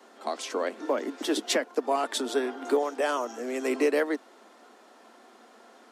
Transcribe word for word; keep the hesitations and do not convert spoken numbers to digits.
Cox Troy. Well, just check the boxes going down. I mean, they did everything.